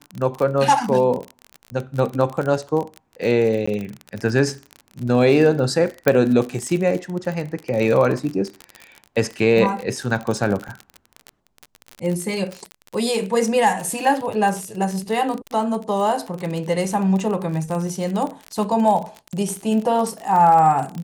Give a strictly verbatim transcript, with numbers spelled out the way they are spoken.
no conozco, no, no, no conozco, eh, entonces no he ido, no sé, pero lo que sí me ha dicho mucha gente que ha ido a varios sitios es que Ah, es una cosa loca. en serio. Oye, pues mira, sí las, vo- las, las estoy anotando todas porque me interesa mucho lo que me estás diciendo. Son como distintos, ah,